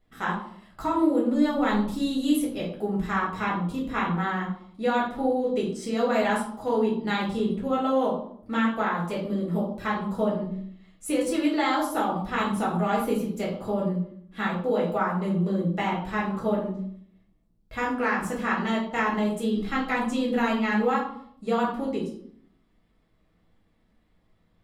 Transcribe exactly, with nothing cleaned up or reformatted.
ค่ะข้อมูลเมื่อวันที่ยี่สิบเอ็ดกุมภาพันธ์ที่ผ่านมายอดผู้ติดเชื้อไวรัสโควิด สิบเก้า ทั่วโลกมากกว่า เจ็ดหมื่นหกพัน คนเสียชีวิตแล้ว สองพันสองร้อยสี่สิบเจ็ด คนหายป่วยกว่า หนึ่งหมื่นแปดพัน คนท่ามกลางสถานการณ์ในจีนทางการจีนรายงานว่ายอดผู้ติด